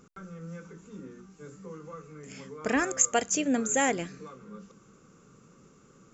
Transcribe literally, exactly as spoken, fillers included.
пранк в спортивном зале.